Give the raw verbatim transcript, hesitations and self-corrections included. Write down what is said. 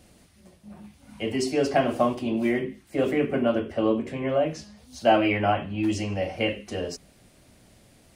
If this feels kind of funky and weird, feel free to put another pillow between your legs, so that way you're not using the hip to